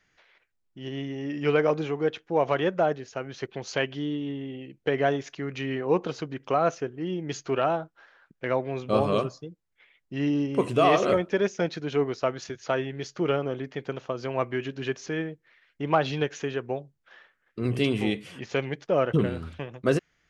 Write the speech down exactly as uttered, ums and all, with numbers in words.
E, e o legal do jogo é, tipo, a variedade, sabe? Você consegue pegar a skill de outra subclasse ali, misturar, pegar alguns bônus Aham. assim. Pô, que E, e da esse que é o hora. interessante do jogo, sabe? Você sair misturando ali, tentando fazer uma build do jeito que você imagina que seja bom. E, tipo, Entendi. isso é muito da hora, cara. Hum. Mas